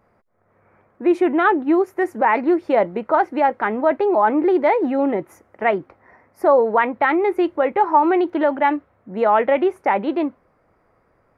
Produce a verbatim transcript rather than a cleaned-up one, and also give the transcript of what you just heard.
We should not use this value here because we are converting only the units, right? So, one ton is equal to how many kilogram? We already studied in